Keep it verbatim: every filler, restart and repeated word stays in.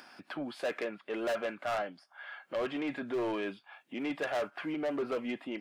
two seconds eleven times. Now what you need to do is you need to have three members of your team